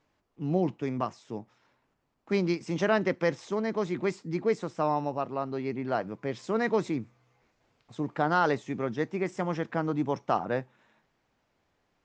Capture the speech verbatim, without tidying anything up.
molto in basso. Quindi, sinceramente, persone così, quest- di questo stavamo parlando ieri in live, persone così sul canale e sui progetti che stiamo cercando di portare,